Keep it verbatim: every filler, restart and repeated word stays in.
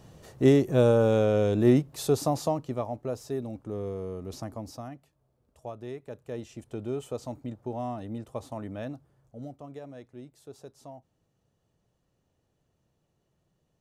Et euh, les X cinq cents qui va remplacer donc le, le cinquante-cinq, trois D, quatre K Shift deux, soixante mille pour un et mille trois cents lumens. On monte en gamme avec le X sept cents.